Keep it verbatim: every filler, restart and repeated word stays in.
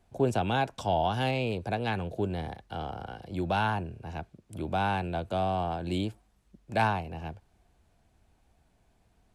คุณสามารถขอให้พนักงานของคุณน่ะเอ่ออยู่บ้านนะครับอยู่บ้านแล้วก็ leave ได้นะครับ